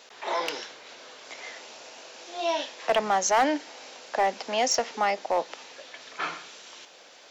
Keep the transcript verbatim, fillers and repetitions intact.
Рамазан Кайтмесов майкоп.